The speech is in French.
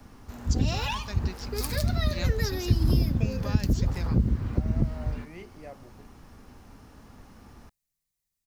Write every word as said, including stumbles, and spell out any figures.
Attaque de Titan, j'ai l'impression que c'est combat, et cetera. Euh, oui, il y a beaucoup.